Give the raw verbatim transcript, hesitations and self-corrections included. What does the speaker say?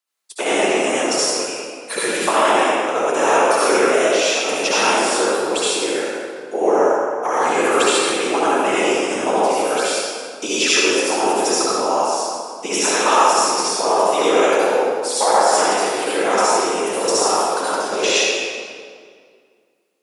Spanning and sleep could be fine, but without a clear edge of the giant circle or sphere. Or our universe could be one of many in the multiverse, each with its own physical laws. These hypotheses, while theoretical, spark scientific curiosity and philosophical contemplation.